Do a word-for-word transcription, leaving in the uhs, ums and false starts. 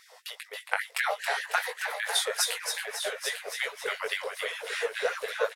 Pygmée Carica, avec la personne qui nous fait se découvrir de renouer là où la